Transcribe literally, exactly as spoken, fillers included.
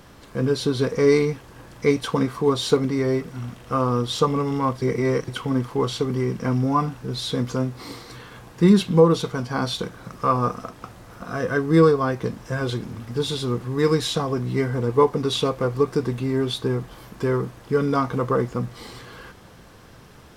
and this is an A eight twenty-four seventy-eight. Uh, some of them are the A eight twenty-four seventy-eight M one, it's the same thing. These motors are fantastic. Uh, I, I really like it. It has a, this is a really solid gearhead. I've opened this up, I've looked at the gears, they're, they're, you're not going to break them.